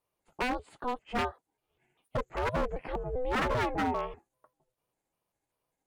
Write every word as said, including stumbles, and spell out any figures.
old sculpture, you'll probably become a millionaire.